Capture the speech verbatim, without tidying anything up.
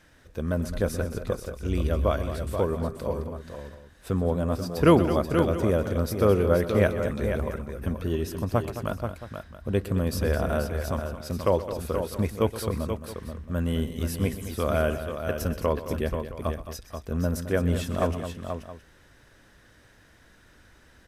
Det mänskliga sättet att leva är liksom format av förmågan att tro, att relatera till en större verklighet än det vi har empirisk kontakt med. Och det kan man ju säga är liksom centralt för Smith också. Men, men i, i Smith så är ett centralt begrepp att, att den mänskliga nischen alltid